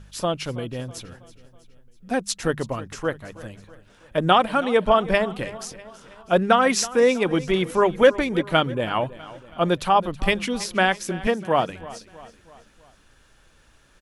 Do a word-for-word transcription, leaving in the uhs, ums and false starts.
Sancho made answer, "That's trick upon trick, I think, and not honey upon pancakes. A nice thing it would be for a whipping to come now, on the top of pinches, smacks, and pin proddings."